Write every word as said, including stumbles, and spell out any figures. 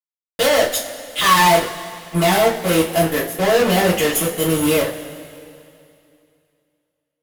Phillips had now played under four managers within a year.